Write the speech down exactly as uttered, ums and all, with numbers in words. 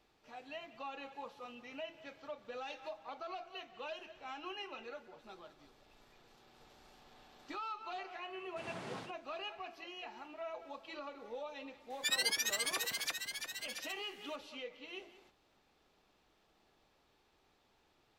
खाले गरेको सन्धि नै त्यत्रो बेलायतको अदालतले गैर कानुनी भनेर घोषणा गरिदियो। त्यो गैर कानुनी भनेर घोषणा गरेपछि हाम्रा वकिलहरू हो अनि कोर्टका वकिलहरू यसरी जोसिए कि